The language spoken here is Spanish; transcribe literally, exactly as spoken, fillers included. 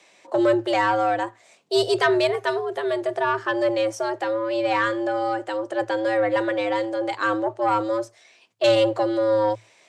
como empleado, ¿verdad? Y, y también estamos justamente trabajando en eso, estamos ideando, estamos tratando de ver la manera en donde ambos podamos eh, como